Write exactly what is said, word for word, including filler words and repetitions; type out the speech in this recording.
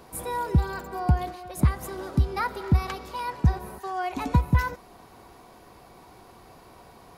Still not bored. There's absolutely nothing that I can't afford. And I found